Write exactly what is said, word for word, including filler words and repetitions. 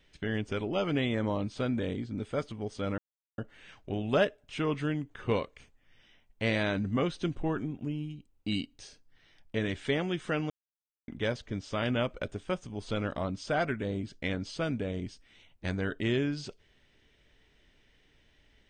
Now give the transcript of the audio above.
experience at eleven a m on Sundays in the Festival Center will let children cook and, most importantly, eat. In a family-friendly, guests can sign up at the Festival Center on Saturdays and Sundays, and there is